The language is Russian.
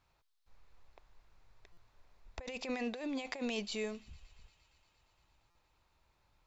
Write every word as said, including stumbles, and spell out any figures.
порекомендуй мне комедию